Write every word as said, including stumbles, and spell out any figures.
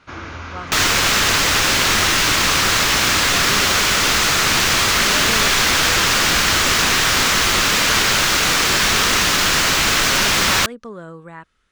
Below wrap.